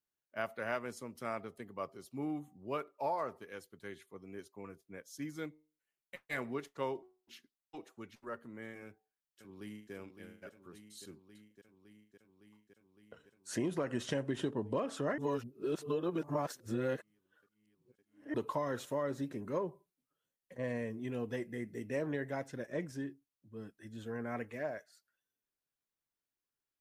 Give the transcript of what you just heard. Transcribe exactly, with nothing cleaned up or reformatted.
After having some time to think about this move, what are the expectations for the Knicks going into next season? And which coach, coach would you recommend to lead them in that pursuit? Seems like it's championship or bust, right? Or it's a little bit the car as far as he can go. And, you know, they, they, they damn near got to the exit, but they just ran out of gas.